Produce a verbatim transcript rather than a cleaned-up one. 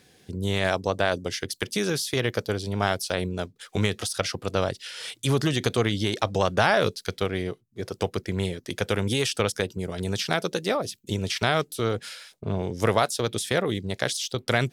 не обладают большой экспертизой в сфере, которые занимаются, а именно умеют просто хорошо продавать. И вот люди, которые ей обладают, которые этот опыт имеют, и которым есть что рассказать миру, они начинают это делать и начинают ну, врываться в эту сферу. И мне кажется, что тренд